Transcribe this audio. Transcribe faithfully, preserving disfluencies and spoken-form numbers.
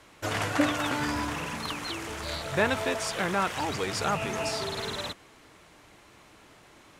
Benefits are not always obvious.